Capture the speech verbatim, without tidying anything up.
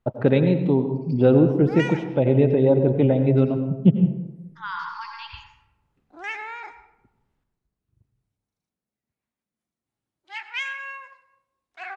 बात करेंगे तो जरूर फिर से कुछ पहेलियां तैयार करके लाएंगे दोनों। हाँ और नेक्स्ट।